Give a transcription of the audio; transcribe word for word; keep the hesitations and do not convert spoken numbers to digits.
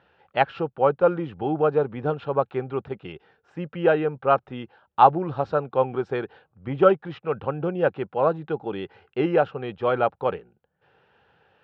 একশো পঁয়তাল্লিশ বউবাজার বিধানসভা কেন্দ্র থেকে সিপিআইএম প্রার্থী আবুল হাসান কংগ্রেসের বিজয়কৃষ্ণ ঢন্ঢনিয়াকে পরাজিত করে এই আসনে জয়লাভ করেন।